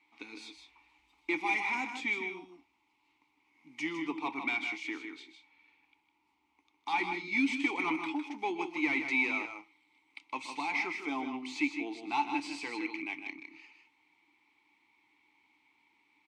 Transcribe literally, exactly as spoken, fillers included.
this. If I had to do the Puppet Master series, I'm used to and I'm comfortable with the idea of slasher film sequels not necessarily connecting.